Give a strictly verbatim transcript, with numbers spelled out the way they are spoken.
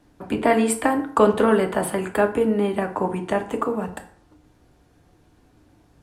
Kapitalistan, kontrol eta sailkapenerako bitarteko bat.